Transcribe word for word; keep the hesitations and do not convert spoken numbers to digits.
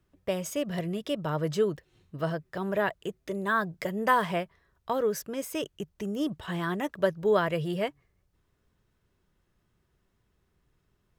पैसे भरने के बावजूद वह कमरा इतना गंदा है और उसमें से इतनी भयानक बदबू आ रही है।